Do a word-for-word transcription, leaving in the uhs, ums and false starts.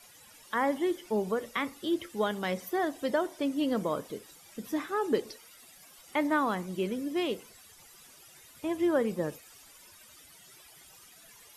I'll reach over and eat one myself without thinking about it. It's a habit. And now I'm gaining weight. Everybody does.